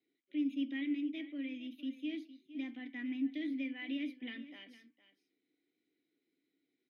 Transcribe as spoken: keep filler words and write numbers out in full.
principalmente por edificios de apartamentos de varias plantas.